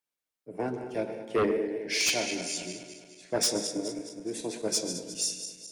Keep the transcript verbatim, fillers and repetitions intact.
vingt-quatre quai Charisieu, soixante-neuf, deux cent soixante-dix